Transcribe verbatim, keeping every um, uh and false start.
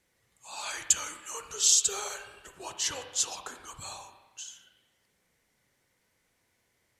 I don't understand what you're talking about.